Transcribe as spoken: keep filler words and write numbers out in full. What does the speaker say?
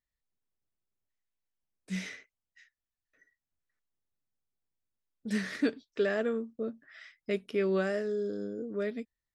Claro, po. Es que igual, bueno.